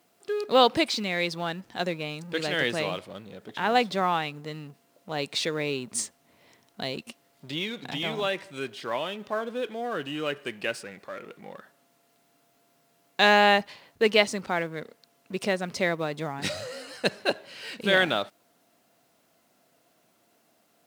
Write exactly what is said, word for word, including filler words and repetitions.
Well, Pictionary is one other game. Pictionary we like to is play. a lot of fun. Yeah, Pictionary. I like drawing than like charades. Like. Do you do you like the drawing part of it more, or do you like the guessing part of it more? Uh, the guessing part of it, because I'm terrible at drawing. Fair yeah. enough.